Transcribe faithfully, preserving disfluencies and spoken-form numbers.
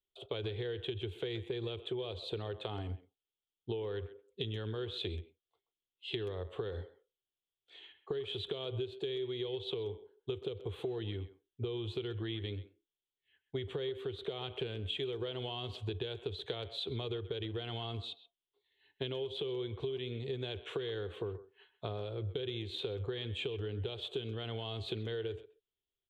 by the heritage of faith they left to us in our time. Lord, in your mercy, hear our prayer. Gracious God, this day we also lift up before you those that are grieving. We pray for Scott and Sheila Renouance, the death of Scott's mother, Betty Renouance, and also including in that prayer for uh, Betty's uh, grandchildren, Dustin Renouance and Meredith